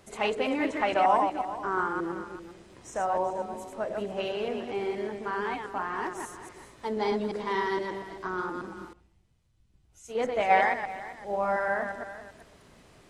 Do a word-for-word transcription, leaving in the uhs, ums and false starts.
Type in your title. Um, so let's put behave in my class, and then you can um, see it there, or